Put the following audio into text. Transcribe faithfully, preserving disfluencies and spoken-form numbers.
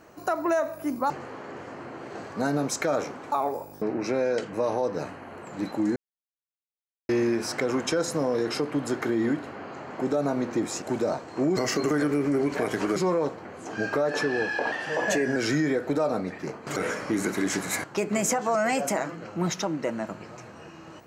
Таблетки, ба. Най нам скажуть. Ало. Уже два роки лікую. І скажу чесно, якщо тут закриють, куди нам іти всі? Куди? А що другі люди не будуть мати куди? Ужгород, Мукачево, чи Межгір'я, куди нам іти? Так, їздити лічитися. Кітниця больниця, ми що будемо робити?